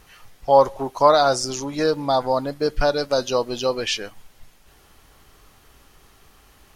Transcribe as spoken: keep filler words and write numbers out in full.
پارکور از روی موانع بپره و جابجا بشه